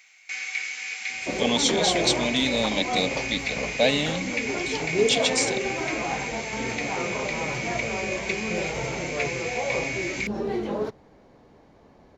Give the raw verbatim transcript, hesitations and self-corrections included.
Conoció a su ex marido, el actor Peter O'Brien, en Chichester.